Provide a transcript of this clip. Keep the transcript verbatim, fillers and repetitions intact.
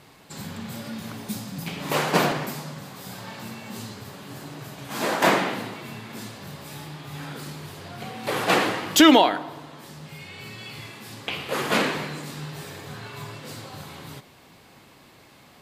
Two more.